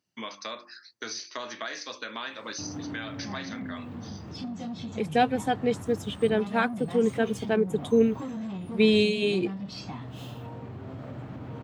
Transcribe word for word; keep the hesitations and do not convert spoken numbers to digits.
gemacht hat, dass ich quasi weiß, was der meint, aber ich es nicht mehr speichern kann. Ich glaube, das hat nichts mit zu spät am Tag zu tun. Ich glaube, das hat damit zu tun, wie